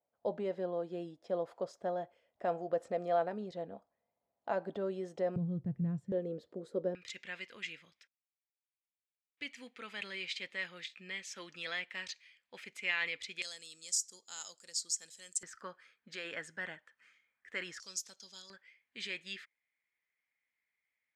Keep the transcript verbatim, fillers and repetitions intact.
Objevilo její tělo v kostele, kam vůbec neměla namířeno. A kdo ji zde mohl tak násilným způsobem připravit o život? Pitvu provedl ještě téhož dne soudní lékař, oficiálně přidělený městu a okresu San Francisco J S Barrett, který zkonstatoval, že dívka